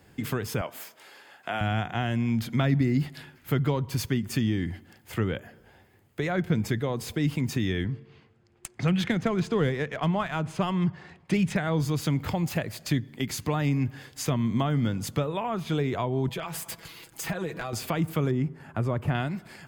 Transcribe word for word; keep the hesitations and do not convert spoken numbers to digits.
for itself, uh, and maybe for God to speak to you through it. Be open to God speaking to you. So I'm just going to tell this story. I might add some details or some context to explain some moments, but largely I will just tell it as faithfully as I can.